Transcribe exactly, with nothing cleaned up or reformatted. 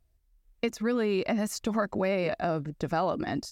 It's really a historic way of development.